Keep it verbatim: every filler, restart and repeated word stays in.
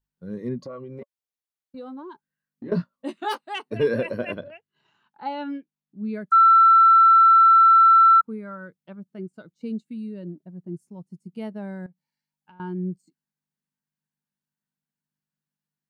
Uh, anytime you need. You on that? Yeah. um, we are. We are. Everything's sort of changed for you, and everything's slotted together, and